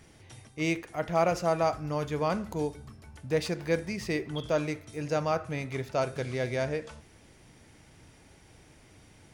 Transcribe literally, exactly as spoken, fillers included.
एक अठारह साल नौजवान को दहशतगर्दी से मुतल्लिक इल्ज़ामात में गिरफ़्तार कर लिया गया है।